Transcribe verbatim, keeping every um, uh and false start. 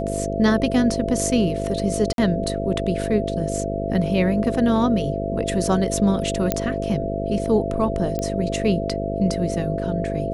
now began to perceive that his attempt would be fruitless, and hearing of an army which was on its march to attack him, he thought proper to retreat into his own country.